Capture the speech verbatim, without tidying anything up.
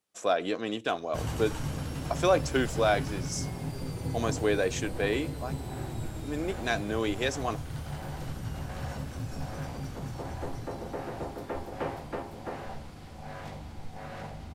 flag. I mean, you've done well, but I feel like two flags is almost where they should be. Like, I mean, Nick Naitanui, he hasn't won.